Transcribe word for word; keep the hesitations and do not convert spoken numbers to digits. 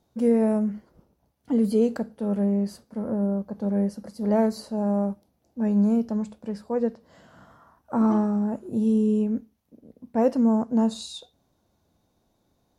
людей, которые, которые сопротивляются войне и тому, что происходит. И поэтому наш